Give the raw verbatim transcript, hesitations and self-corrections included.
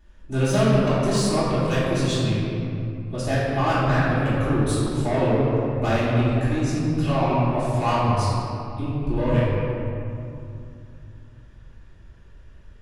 The result of this sort of requisitioning was that our backup recruits, followed by an increasing throng of farmers, implored